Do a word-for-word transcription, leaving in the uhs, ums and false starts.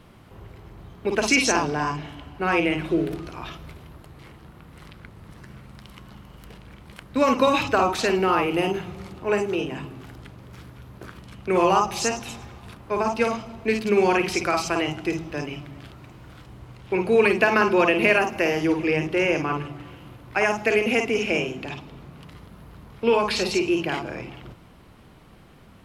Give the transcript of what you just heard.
Mutta sisällään nainen huutaa. Tuon kohtauksen nainen olen minä. Nuo lapset ovat jo nyt nuoriksi kasvaneet tyttöni. Kun kuulin tämän vuoden herättäjäjuhlien teeman, ajattelin heti heitä. Luoksesi ikävöin.